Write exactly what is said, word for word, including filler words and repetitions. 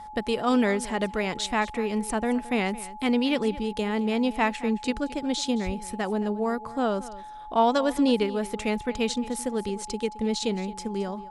but the owners had a branch factory in southern France and immediately began manufacturing duplicate machinery so that when the war closed, all that was needed was the transportation facilities to get the machinery to Lille.